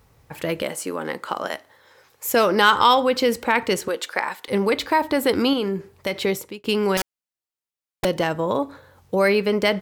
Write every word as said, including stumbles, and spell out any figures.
I guess you want to call it. So not all witches practice witchcraft. And witchcraft doesn't mean that you're speaking with the devil or even dead